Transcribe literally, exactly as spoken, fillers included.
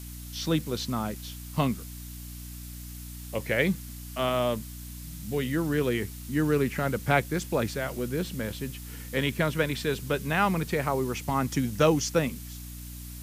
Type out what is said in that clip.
sleepless nights, hunger. Okay, uh, boy, you're really you're really trying to pack this place out with this message. And he comes back and he says, but now I'm going to tell you how we respond to those things.